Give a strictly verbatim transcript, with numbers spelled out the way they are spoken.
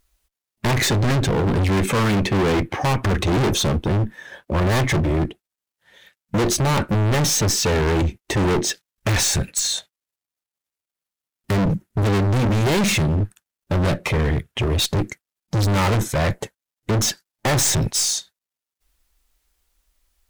Accidental is referring to a property of something or an attribute that's not necessary to its essence. And the deviation of that characteristic does not affect its essence.